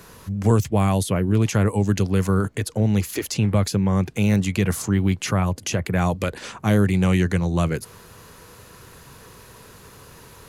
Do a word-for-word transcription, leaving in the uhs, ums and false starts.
worthwhile. So I really try to over deliver. It's only fifteen bucks a month and you get a free week trial to check it out. But I already know you're going to love it.